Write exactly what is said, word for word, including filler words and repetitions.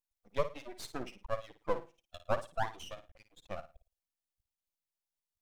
The deputy excursion party approached, and once more the champagne was tapped.